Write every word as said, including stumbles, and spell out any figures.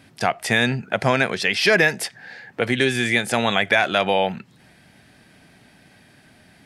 top ten opponent, which they shouldn't. But if he loses against someone like that level,